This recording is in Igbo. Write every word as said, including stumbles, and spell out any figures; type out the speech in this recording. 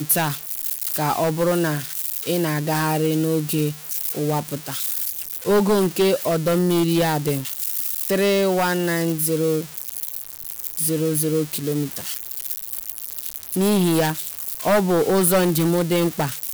taa ka ọ bụrụ na ị na-agagharị n'oge ụwapụta. Ogo nke ọdọ mmiri ya dị three one nine zero zero zero kilomita. N'ihi ya, ọ bụ ụzọ njem dị mkpa